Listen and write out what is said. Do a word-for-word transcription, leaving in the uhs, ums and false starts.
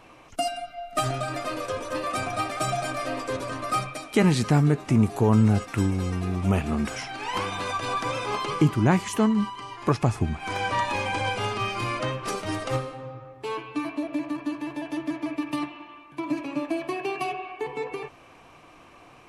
Και αναζητάμε την εικόνα του μέλλοντος. Ή τουλάχιστον προσπαθούμε.